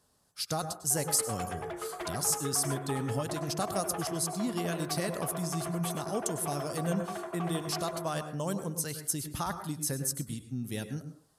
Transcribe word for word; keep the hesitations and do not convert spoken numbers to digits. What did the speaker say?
Stadt sechs Euro. Das ist mit dem heutigen Stadtratsbeschluss die Realität, auf die sich Münchner AutofahrerInnen in den stadtweit neunundsechzig Parklizenzgebieten werden